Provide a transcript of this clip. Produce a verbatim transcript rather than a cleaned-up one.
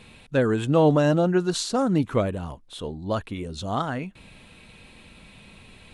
"There is no man under the sun," he cried out, "so lucky as I."